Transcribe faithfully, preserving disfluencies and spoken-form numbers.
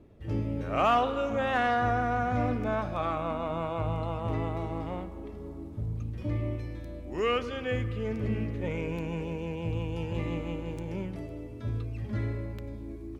All around my heart was an aching pain.